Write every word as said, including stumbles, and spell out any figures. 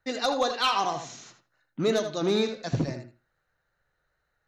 الأول أعرف من الضمير الثاني.